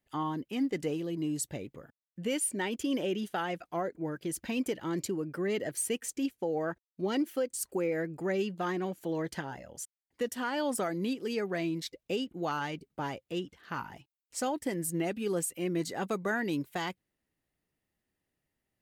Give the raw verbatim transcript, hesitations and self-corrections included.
on in the daily newspaper. This nineteen eighty-five artwork is painted onto a grid of sixty-four one-foot square gray vinyl floor tiles. The tiles are neatly arranged eight wide by eight high. Sultan's nebulous image of a burning fact